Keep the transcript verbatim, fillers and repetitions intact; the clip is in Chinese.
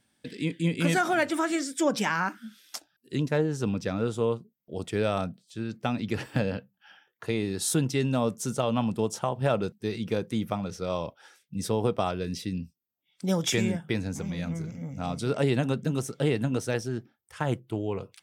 因因可是后来就发现是作假。应该是怎么讲？就是说，我觉得啊，就是当一个可以瞬间到制造那么多钞票的的一个地方的时候，你说会把人性扭曲 变, 变成什么样子？嗯嗯嗯、然后就是，而且那个那个是，而且那个实在是太多了。